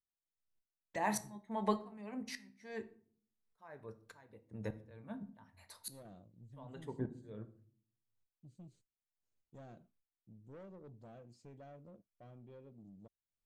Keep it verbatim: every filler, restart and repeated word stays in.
Ders notuma bakamıyorum çünkü kaybet kaybettim defterimi. Lanet olsun. Ya. Şu anda çok üzülüyorum. Ya bu arada o der şeylerde ben bir ara